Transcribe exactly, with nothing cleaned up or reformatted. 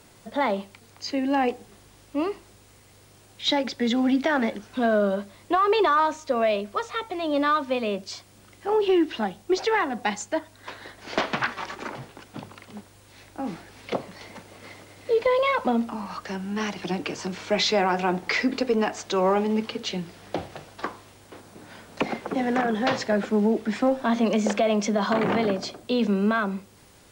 The play? Too late. Hmm? Shakespeare's already done it. Oh, no, I mean our story. What's happening in our village? Who you play? Mister Alabaster? Oh. Are you going out, Mum? Oh, I'll go mad if I don't get some fresh air. Either I'm cooped up in that store or I'm in the kitchen. Never known her to go for a walk before. I think this is getting to the whole village, even Mum.